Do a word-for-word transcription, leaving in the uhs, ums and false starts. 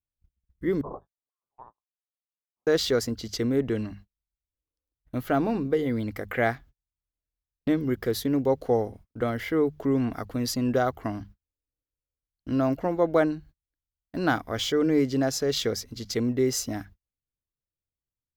Wim Celsius nkyekyɛmu aduonu. Mframom bɛyɛ nwin kakra. Na mmirikasu no bɔkɔɔ dɔnhwerew kurom akonsindo akron. Nnɔnkron bɔbɔn na ɔhyew no egyina Celsius nkyekyɛmu aduosia.